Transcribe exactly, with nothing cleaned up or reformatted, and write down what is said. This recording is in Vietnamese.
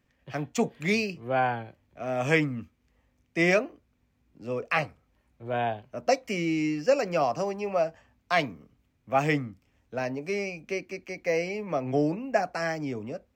hàng chục ghi và uh, hình, tiếng, rồi ảnh. Và text thì rất là nhỏ thôi, nhưng mà ảnh và hình là những cái cái cái cái cái mà ngốn data nhiều nhất.